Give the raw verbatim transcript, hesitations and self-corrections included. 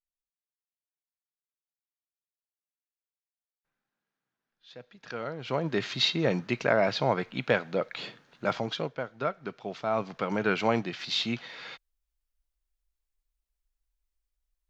Chapitre un. Joindre des fichiers à une déclaration avec HyperDoc. La fonction HyperDoc de Profile vous permet de joindre des fichiers